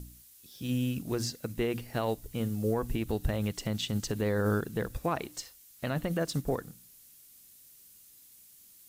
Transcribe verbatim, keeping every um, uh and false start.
he was a big help in more people paying attention to their, their plight. And I think that's important.